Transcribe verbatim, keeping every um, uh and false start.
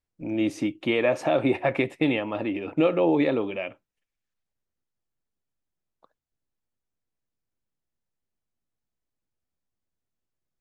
Ni siquiera sabía que tenía marido. No lo voy a lograr.